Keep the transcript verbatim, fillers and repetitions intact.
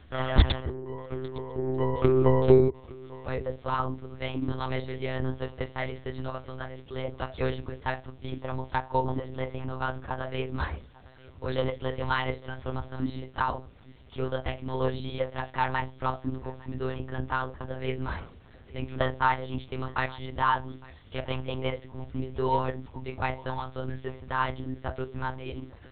Oi pessoal, tudo bem? Meu nome é Juliano, sou especialista de inovação da Nestlé. Estou aqui hoje com o Startup Vim para mostrar como a Nestlé tem inovado cada vez mais. Hoje a Nestlé tem uma área de transformação digital que usa a tecnologia para ficar mais próximo do consumidor e encantá-lo cada vez mais. Dentro dessa área a gente tem uma parte de dados que é para entender esse consumidor, descobrir quais são as suas necessidades e se aproximar dele